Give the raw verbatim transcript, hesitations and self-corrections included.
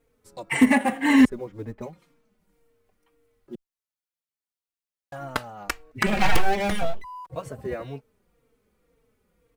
Hop. C'est bon, je me détends. Ah. Oh, ça fait un monde.